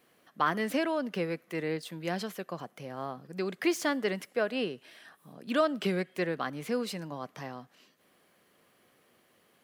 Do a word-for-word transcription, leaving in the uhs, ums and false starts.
많은 새로운 계획들을 준비하셨을 것 같아요. 근데 우리 크리스찬들은 특별히 어, 이런 계획들을 많이 세우시는 것 같아요.